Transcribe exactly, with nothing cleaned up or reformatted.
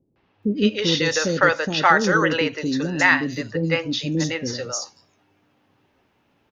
He issued a further charter related to land in the Dengie Peninsula.